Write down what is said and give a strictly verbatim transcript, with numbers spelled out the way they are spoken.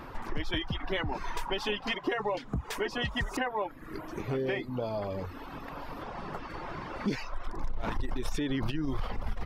Make sure you keep the camera on. Make sure you keep the camera on. Make sure you keep the camera on. Heck no. Gotta get this city view.